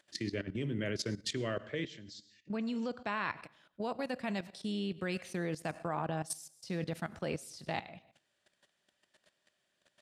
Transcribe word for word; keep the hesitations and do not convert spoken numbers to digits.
and in human medicine to our patients. When you look back, what were the kind of key breakthroughs that brought us to a different place today?